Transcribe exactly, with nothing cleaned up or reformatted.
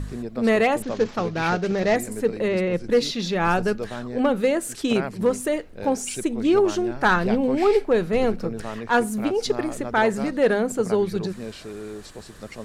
merece ser saudada, merece ser é, prestigiada, uma vez que você conseguiu juntar em um único evento as vinte principais lideranças, ouso dizer,